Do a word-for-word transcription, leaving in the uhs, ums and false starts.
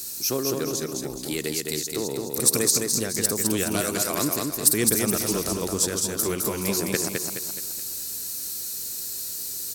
Solo yo no sé cómo quieres que esto... Esto, esto, ya que esto fluya, claro que se avance. Estoy empezando a tú tampoco seas cruel conmigo.